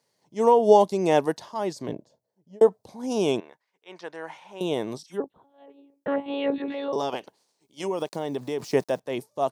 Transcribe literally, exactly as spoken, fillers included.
You're a walking advertisement. You're playing into their hands. You're love it. You are the kind of dipshit that they fuck